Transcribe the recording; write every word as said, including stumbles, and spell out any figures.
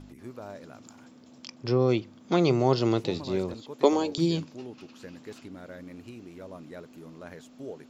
Джой, мы не можем это сделать. Помоги.